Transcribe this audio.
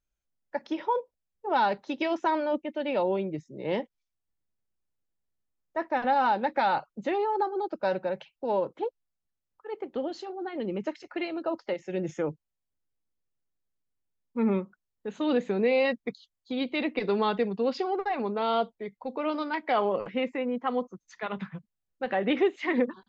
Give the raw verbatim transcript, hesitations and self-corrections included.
基本は企業さんの受け取りが多いんですね。だから、なんか、重要なものとかあるから結構、てこれってどうしようもないのにめちゃくちゃクレームが起きたりするんですよ。うん。でそうですよねって聞聞いてるけど、まあでもどうしようもないもんなーって心の中を平静に保つ力とか、なんか理不尽、